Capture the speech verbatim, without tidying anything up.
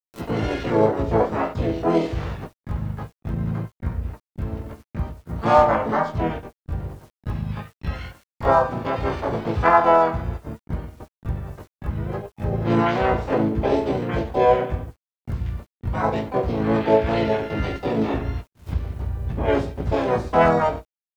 Hair and mustard. Salt and pepper for the picado. And I have some bacon right there. I'll be cooking a little bit later to make dinner. Here's potato salad.